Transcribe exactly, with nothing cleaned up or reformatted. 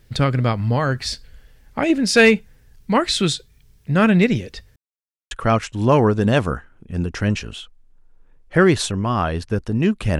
I'm talking about Marx. I even say Marx was not an idiot. Crouched lower than ever in the trenches. Harry surmised that the new candidate